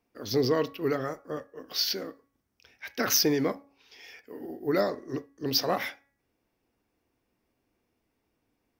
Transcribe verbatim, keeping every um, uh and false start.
زنزرت ولا حتى السينما ولا المسرح